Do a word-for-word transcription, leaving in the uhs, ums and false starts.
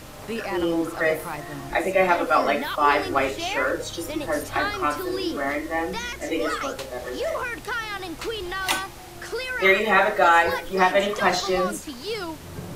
The animals of the Pride Lands. I think I have about like five white shirts just because I'm constantly wearing them and they just work with everything. You heard Kion and Queen Nala. There you have it, guys. If you have any questions,